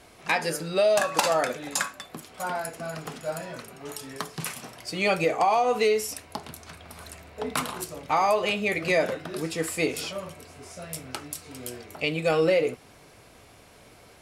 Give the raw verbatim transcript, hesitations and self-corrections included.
I just love the garlic. Five times the diameter, which is. So you're gonna get all this, all in here together with your fish, and you're gonna let it.